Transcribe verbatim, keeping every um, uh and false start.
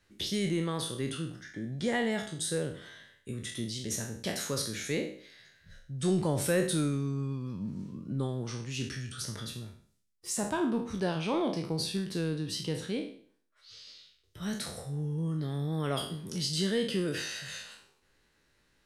pieds et des mains sur des trucs où tu te galères toute seule et où tu te dis mais ça vaut quatre fois ce que je fais. Donc en fait, euh, non, aujourd'hui j'ai plus du tout cette impression-là. Ça parle beaucoup d'argent dans tes consultes de psychiatrie ? Pas trop, non. Alors je dirais que